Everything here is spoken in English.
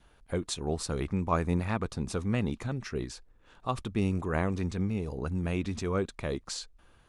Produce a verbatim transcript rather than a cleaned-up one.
Oats are also eaten by the inhabitants of many countries, after being ground into meal and made into oat cakes.